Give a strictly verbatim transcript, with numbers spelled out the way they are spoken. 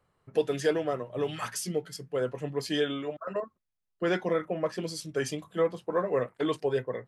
potencial humano, a lo máximo que se puede. Por ejemplo, si el humano puede correr con máximo sesenta y cinco kilómetros por hora, bueno, él los podía correr.